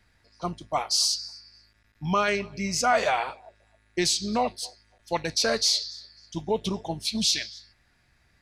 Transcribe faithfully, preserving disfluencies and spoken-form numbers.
come to pass. My desire is not for the church to go through confusion.